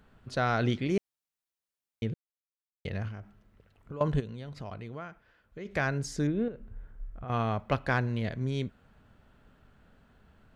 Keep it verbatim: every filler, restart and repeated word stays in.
จะหลีกเลี่ยงนะครับรวมถึงยังสอนอีกว่าเฮ้ยการซื้อประกันเนี่ยมี